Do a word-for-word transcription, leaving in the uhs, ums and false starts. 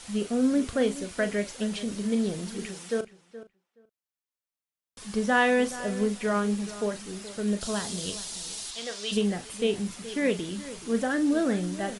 the only place of Frederick's ancient dominions which was still desirous of withdrawing his forces from the Palatinate, and of leaving that state in security, was unwilling that